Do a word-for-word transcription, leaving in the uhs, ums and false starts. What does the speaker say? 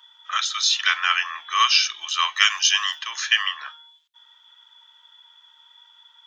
Associe la narine gauche aux organes génitaux féminins.